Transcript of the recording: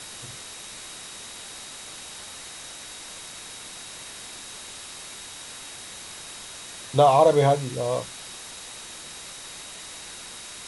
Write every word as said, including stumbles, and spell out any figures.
لا، عربي هادي اه.